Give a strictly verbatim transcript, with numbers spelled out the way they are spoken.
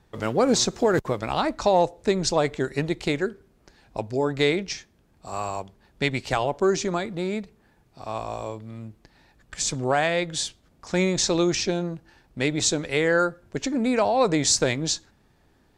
What is support equipment? I call things like your indicator, a bore gauge, uh, maybe calipers you might need, um, some rags, cleaning solution, maybe some air, but you're going to need all of these things.